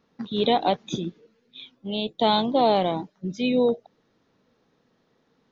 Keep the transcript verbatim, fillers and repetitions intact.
arababwira ati mwitangara nzi yuko